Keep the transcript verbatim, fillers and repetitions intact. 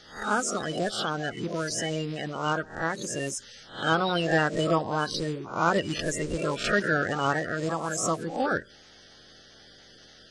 constantly gets on that people are saying in audit practices, not only that they don't want to audit because they think it'll trigger an audit, or they don't want to self-report.